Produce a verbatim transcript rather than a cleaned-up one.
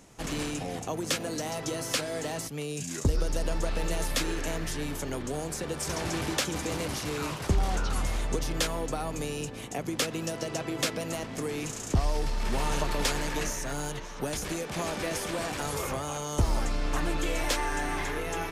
Always in the lab, yes sir, that's me. Yeah. Label that I'm reppin', that's B M G. From the womb to the tomb, we be keeping it G. What you know about me? Everybody know that I be reppin' that three oh one. Fuck around and get sun. Westview Park, that's where I'm from. I'ma get high.